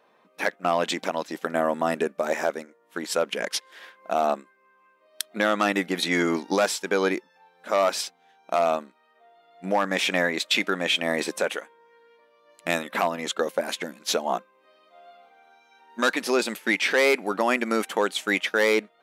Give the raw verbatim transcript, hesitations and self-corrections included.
technology penalty for narrow-minded by having free subjects. Um, narrow-minded gives you less stability costs, um, more missionaries, cheaper missionaries, et cetera. And your colonies grow faster and so on. Mercantilism, free trade. We're going to move towards free trade.